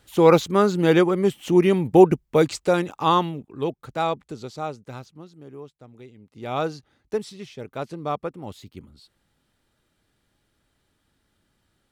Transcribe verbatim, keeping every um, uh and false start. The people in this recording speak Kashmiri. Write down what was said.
ژورس منٛز مِلیٛوو أمِس ژوٗرِم بوٚڑ پٲکِستٲنۍ عام لوک خطاب تہٕ زٕساس دہَ ہس منٛز مِلیوٚوس تمغہ اِمتیاز تٔمۍ سٕنٛزِ شرکاژن باپتھ موسیٖقی منٛز۔